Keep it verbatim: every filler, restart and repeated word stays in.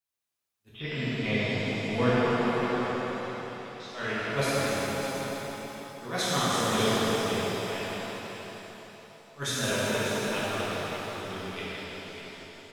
The chicken became more started requesting. The restaurant was only open for the person that